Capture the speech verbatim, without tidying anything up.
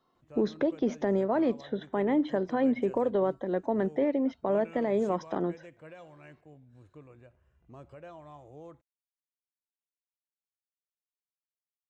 Usbekistani valitsus Financial Timesi korduvatele kommenteerimispalvetele ei vastanud.